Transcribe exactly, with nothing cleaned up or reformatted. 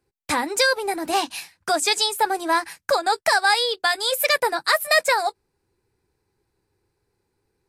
誕生日なので、ご主人様にはこの可愛いバニー姿のアスナちゃんを